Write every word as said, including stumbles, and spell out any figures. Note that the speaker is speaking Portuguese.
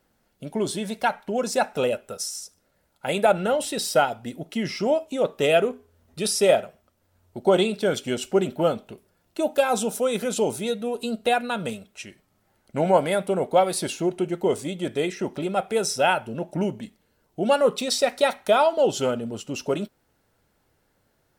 inclusive quatorze atletas. Ainda não se sabe o que Jô e Otero disseram. O Corinthians diz, por enquanto, que o caso foi resolvido internamente, num momento no qual esse surto de Covid deixa o clima pesado no clube. Uma notícia que acalma os ânimos dos corintianos.